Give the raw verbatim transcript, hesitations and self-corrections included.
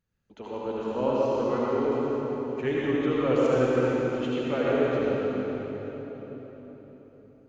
متقابل خواست به من گفت که این دکتر بر سر پزشکی فریاد زد.